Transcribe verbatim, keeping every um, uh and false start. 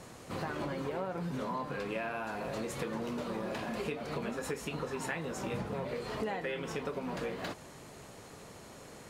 Tan mayor. No, pero ya en este mundo, ya, que comencé hace cinco o seis años y es como que claro. Me siento como que